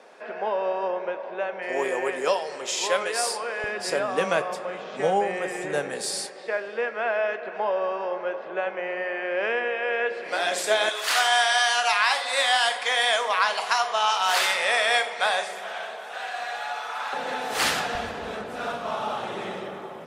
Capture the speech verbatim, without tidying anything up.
خويا واليوم الشمس سلمت مو مثل مس، سلمت مو مثل مس. مساء الخير عليك وعلى الحبايب، مساء